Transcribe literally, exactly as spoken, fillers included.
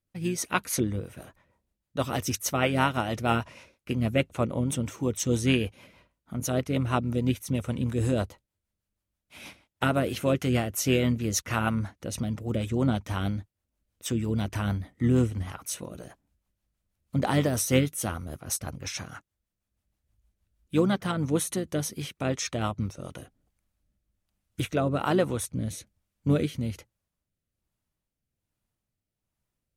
Er hieß Axel Löwe. Doch als ich zwei Jahre alt war, ging er weg von uns und fuhr zur See, und seitdem haben wir nichts mehr von ihm gehört. Aber ich wollte ja erzählen, wie es kam, dass mein Bruder Jonathan zu Jonathan Löwenherz wurde. Und all das Seltsame, was dann geschah. Jonathan wusste, dass ich bald sterben würde. Ich glaube, alle wussten es, nur ich nicht.